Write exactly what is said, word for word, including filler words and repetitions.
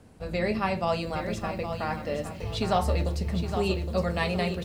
a very high volume laparoscopic practice. She's also able to complete over ninety-nine percent